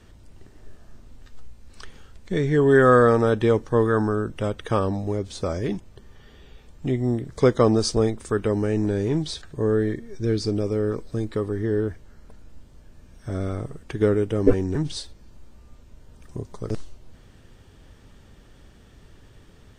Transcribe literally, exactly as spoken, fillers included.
Okay, here we are on ideal programmer dot com website. You can click on this link for domain names, or there's another link over here uh, to go to domain names. We'll click.